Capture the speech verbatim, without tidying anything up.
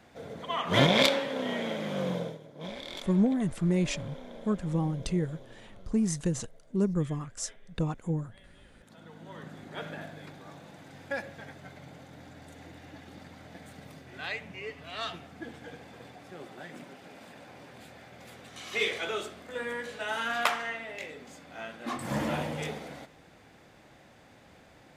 Come on, for more information or to volunteer, please visit LibriVox dot org. Under warranty. Got that thing, bro. Light it up. So nice. Here are those blurred lines. And I like it.